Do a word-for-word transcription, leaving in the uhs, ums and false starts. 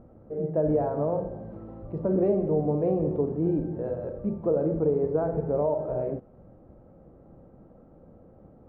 italiano che sta vivendo un momento di eh, piccola ripresa che però eh,